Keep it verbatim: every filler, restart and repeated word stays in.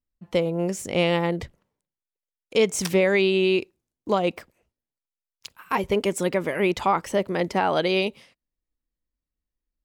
things, and it's very like I think it's like a very toxic mentality.